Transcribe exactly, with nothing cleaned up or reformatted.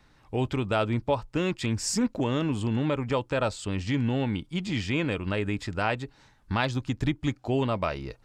Outro dado importante: em cinco anos, o número de alterações de nome e de gênero na identidade mais do que triplicou na Bahia.